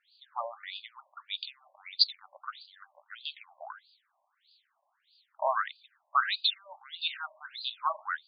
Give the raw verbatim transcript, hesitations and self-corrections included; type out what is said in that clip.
Alright, alright, alright, alright, alright.